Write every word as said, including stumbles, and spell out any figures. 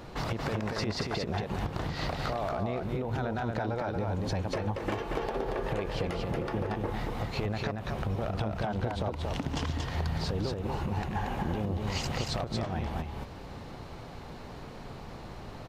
นี่เป็นสี่สิบเจ็ดนะก็อันนี้ลงให้เรานั่งกันแล้วก็เดี๋ยวผมใส่เข้าไปเนาะเคยเขียนเขียนอีกนะโอเคนะครับผมก็ทำการทดสอบใส่ลูกยิงทดสอบหน่อย